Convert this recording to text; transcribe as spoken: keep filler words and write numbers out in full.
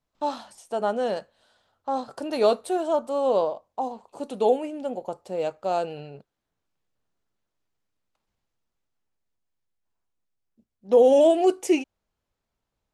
아, 진짜 나는, 아, 근데 여초에서도, 아, 그것도 너무 힘든 것 같아. 약간, 너무 특이,